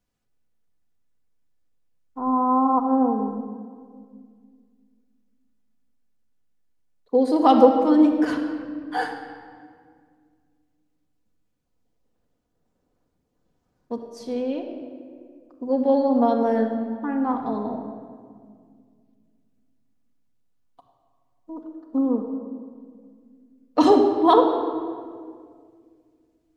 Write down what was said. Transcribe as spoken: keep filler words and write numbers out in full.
아, 응. 도수가 높으니까. 그렇지. 그거 먹으면은 할라, 어. 응. 응. 어, 뭐?